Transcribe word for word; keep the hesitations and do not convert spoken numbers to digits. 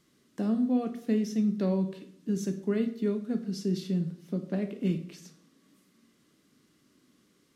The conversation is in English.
Downward facing dog is a great yoga position for back aches.